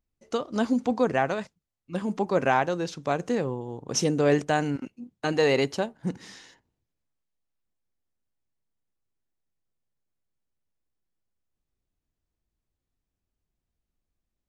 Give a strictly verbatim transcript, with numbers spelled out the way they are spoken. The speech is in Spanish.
¿Esto no es un poco raro? ¿Es- ¿No es un poco raro de su parte o siendo él tan, tan de derecha?